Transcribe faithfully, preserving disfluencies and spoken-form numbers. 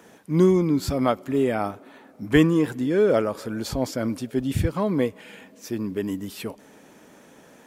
Nous, nous sommes appelés à bénir Dieu. Alors le sens est un petit peu différent, mais c'est une bénédiction.